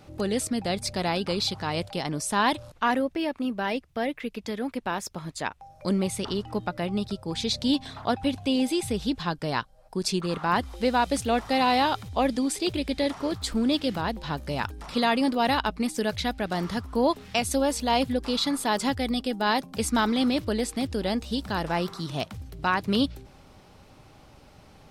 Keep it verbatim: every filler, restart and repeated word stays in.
Police में दर्ज कराई गई शिकायत के अनुसार आरोपी अपनी बाइक पर क्रिकेटरों के पास पहुंचा। उनमें से एक को पकड़ने की कोशिश की और फिर तेजी से ही भाग गया। कुछ ही देर बाद वे वापस लौट कर आया और दूसरे क्रिकेटर को छूने के बाद भाग गया। खिलाड़ियों द्वारा अपने सुरक्षा प्रबंधक को S O S live location साझा करने के बाद इस मामले में पुलिस ने तुरंत ही कार्रवाई की है। बाद में